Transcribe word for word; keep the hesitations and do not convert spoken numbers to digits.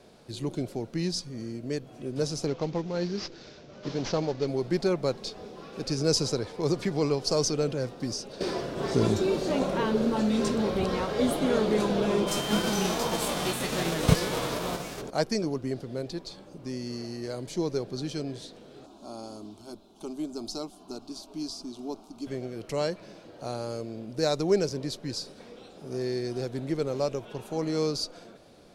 He's looking for peace. He made necessary compromises. Even some of them were bitter, but it is necessary for the people of South Sudan to have peace. So, what do you think um, the momentum will be now? Is there a real move to implement this, this agreement? I think it will be implemented. The, I'm sure the opposition um, had convinced themselves that this peace is worth giving a try. Um, they are the winners in this peace. They, they have been given a lot of portfolios.